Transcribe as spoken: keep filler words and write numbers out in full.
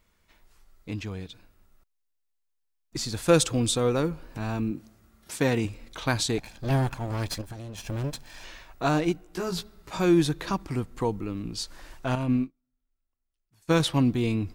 Enjoy it. This is a first horn solo, um, fairly classic. Lyrical writing for the instrument. Uh, it does pose a couple of problems. Um, the first one being